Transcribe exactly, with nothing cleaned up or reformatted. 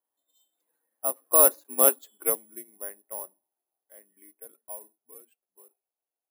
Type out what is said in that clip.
Of course, much grumbling went on, and little outbursts were